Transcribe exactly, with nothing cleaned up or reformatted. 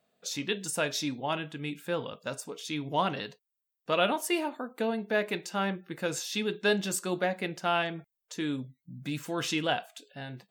she did decide she wanted to meet Philip. That's what she wanted. But I don't see how her going back in time, because she would then just go back in time to before she left. And